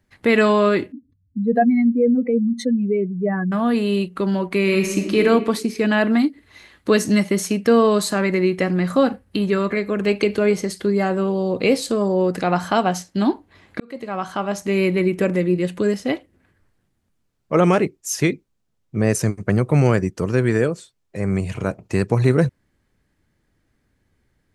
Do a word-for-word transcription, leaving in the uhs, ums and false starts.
Pero yo también entiendo que hay mucho nivel ya, ¿no? Y como que si quiero posicionarme, pues necesito saber editar mejor. Y yo recordé que tú habías estudiado eso o trabajabas, ¿no? Creo que trabajabas de, de editor de vídeos, ¿puede ser? Hola Mari, sí, me desempeño como editor de videos en mis ra- tiempos libres.